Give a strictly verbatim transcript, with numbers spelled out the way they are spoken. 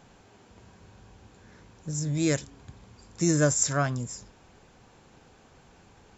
сбер ты засранец